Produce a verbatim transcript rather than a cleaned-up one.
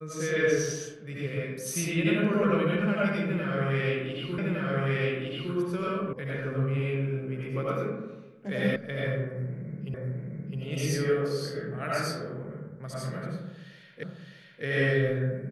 Entonces dije, si viene por lo menos jardín de nave y, ju- de nave y justo en el dos mil veinticuatro, eh, en, en inicios de marzo, más o menos, eh,